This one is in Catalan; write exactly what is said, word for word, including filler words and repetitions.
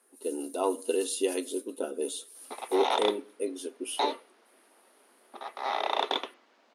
que en d'altres ja executades o en execució.